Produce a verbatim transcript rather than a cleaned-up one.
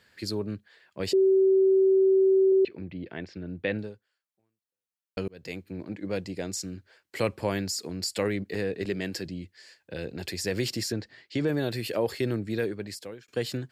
Episoden euch um die einzelnen Bände darüber denken und über die ganzen Plotpoints und Story-Elemente, die äh, natürlich sehr wichtig sind. Hier werden wir natürlich auch hin und wieder über die Story sprechen,